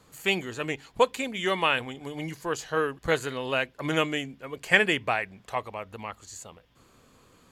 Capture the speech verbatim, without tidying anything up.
fingers. I mean, what came to your mind when, when you first heard President-elect, I mean, I mean, candidate Biden talk about a democracy summit?